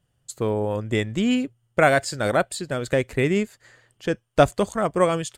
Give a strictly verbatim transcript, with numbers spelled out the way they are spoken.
στο ντι εν ντι, πρέπει να κάτσεις να γράψεις, να βρεις κάτι creative και ταυτόχρονα πρόγραμμες